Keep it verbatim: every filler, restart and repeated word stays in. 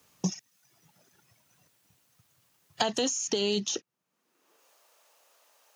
At this stage,